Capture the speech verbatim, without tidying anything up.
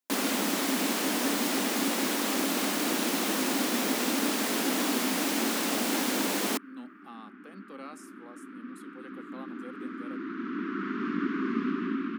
No a tento raz vlastne musím poďakovať chalanom z er dé em Garage.